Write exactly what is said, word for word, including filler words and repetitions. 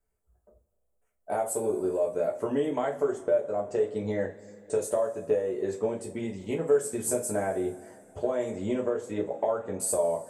Absolutely love that. For me, my first bet that I'm taking here to start the day is going to be the University of Cincinnati playing the University of Arkansas